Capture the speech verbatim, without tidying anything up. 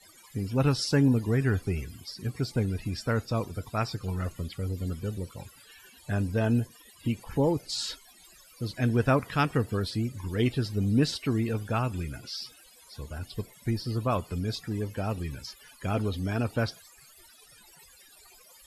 means let us sing the greater themes. Interesting that he starts out with a classical reference rather than a biblical. And then he quotes, says, and without controversy, great is the mystery of godliness. So that's what the piece is about, the mystery of godliness. God was manifest